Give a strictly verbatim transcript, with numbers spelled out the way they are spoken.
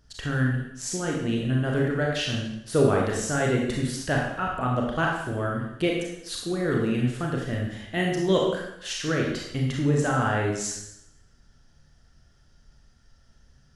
turned slightly in another direction, so I decided to step up on the platform, get squarely in front of him, and look straight into his eyes.